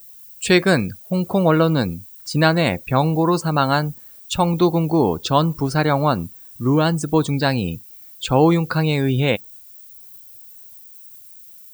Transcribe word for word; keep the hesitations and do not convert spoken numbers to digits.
최근 홍콩 언론은 지난해 병고로 사망한 청도군구 전 부사령원 루안즈보 중장이 저우융캉에 의해